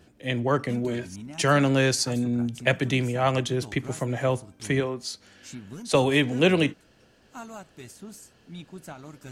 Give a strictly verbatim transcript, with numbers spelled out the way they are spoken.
and working with journalists and epidemiologists, people from the health fields. So it literally